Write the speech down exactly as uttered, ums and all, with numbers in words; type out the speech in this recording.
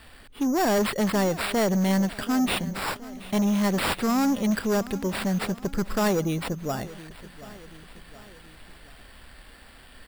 He was, as I have said, a man of conscience, and he had a strong, incorruptible sense of the proprieties of life.